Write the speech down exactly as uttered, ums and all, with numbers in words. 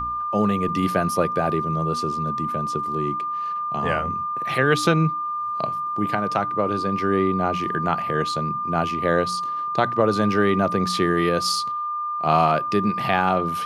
owning a defense like that, even though this isn't a defensive league. Um, yeah. Harrison, uh, we kind of talked about his injury. Najee, or not Harrison, Najee Harris talked about his injury. Nothing serious. Uh, didn't have